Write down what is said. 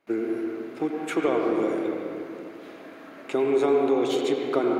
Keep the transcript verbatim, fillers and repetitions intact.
포출하고요. 경상도 시집간